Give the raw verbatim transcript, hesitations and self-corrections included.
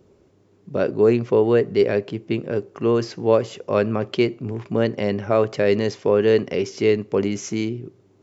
but going forward they are keeping a close watch on market movement and how China's foreign exchange policy